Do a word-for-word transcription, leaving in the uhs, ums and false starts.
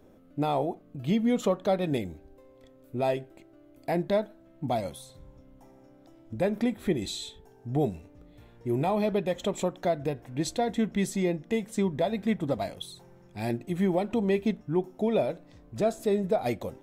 Now give your shortcut a name like enter BIOS. Then click finish. Boom. You now have a desktop shortcut that restarts your P C and takes you directly to the BIOS. And if you want to make it look cooler, just change the icon.